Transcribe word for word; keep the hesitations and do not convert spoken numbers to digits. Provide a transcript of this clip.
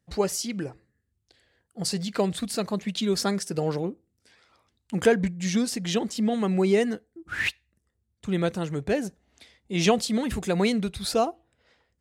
Poids cible, on s'est dit qu'en dessous de cinquante-huit virgule cinq kilos c'était dangereux. Donc là, le but du jeu, c'est que gentiment, ma moyenne, tous les matins, je me pèse. Et gentiment, il faut que la moyenne de tout ça,